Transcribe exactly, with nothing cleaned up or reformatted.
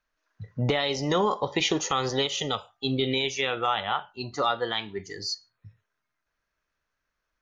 There is no official translation of Indonesia Raya into other languages.